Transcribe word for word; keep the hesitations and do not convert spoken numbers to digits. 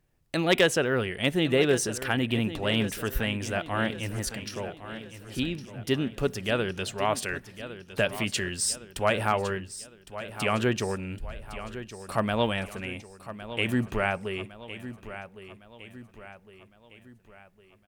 And like I said earlier, Anthony Davis is kind of getting blamed for things that aren't in his control. He didn't put together this roster that features Dwight Howard, DeAndre Jordan, Carmelo Anthony, Avery Bradley,